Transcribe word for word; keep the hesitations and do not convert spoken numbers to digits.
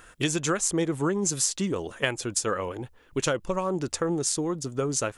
"It is a dress made of rings of steel," answered Sir Owen, "which I put on to turn the swords of those I